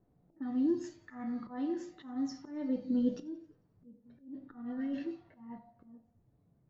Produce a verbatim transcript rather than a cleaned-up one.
Cummings' ongoings transfer with meetings between honorary characters.